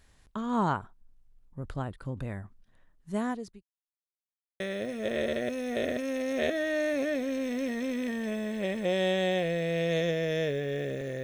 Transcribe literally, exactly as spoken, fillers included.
"Ah," replied Colbert, "that is because—"